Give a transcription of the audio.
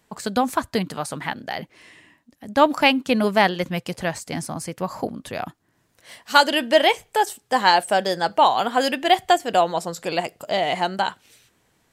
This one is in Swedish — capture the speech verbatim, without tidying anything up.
också, de fattar ju inte vad som händer. De skänker nog väldigt mycket tröst i en sån situation, tror jag. Hade du berättat det här för dina barn? Hade du berättat för dem vad som skulle eh, hända?